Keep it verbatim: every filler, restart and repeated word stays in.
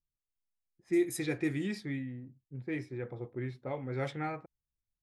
Você você já teve isso e não sei se você já passou por isso e tal, mas eu acho que nada